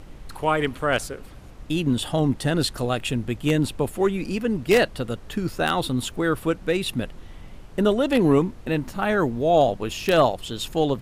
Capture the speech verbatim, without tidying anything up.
It's quite impressive. Eden's home tennis collection begins before you even get to the two thousand square foot basement. In the living room, an entire wall with shelves is full of